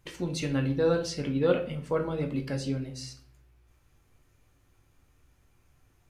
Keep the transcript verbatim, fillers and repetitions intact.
funcionalidad al servidor en forma de aplicaciones.